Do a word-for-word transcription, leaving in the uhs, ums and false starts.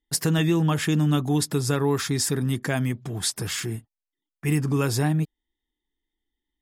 остановил машину на густо заросшей сорняками пустоши. Перед глазами